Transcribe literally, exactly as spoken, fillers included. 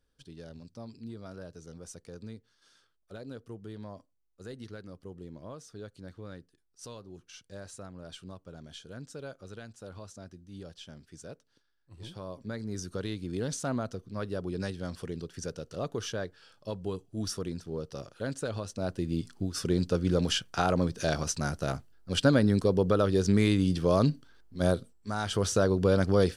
most így elmondtam, nyilván lehet ezen veszekedni. A legnagyobb probléma, az egyik legnagyobb probléma az, hogy akinek van egy szaladós elszámolású napelemes rendszere, az rendszer használati díjat sem fizet, uh-huh. és ha megnézzük a régi villanyszámlát, akkor nagyjából ugye negyven forintot fizetett a lakosság, abból húsz forint volt a rendszer használati díj, húsz forint a villamos áram, amit elhasználtál. Most nem menjünk abba bele, hogy ez miért így van, mert más országokban ennek van egy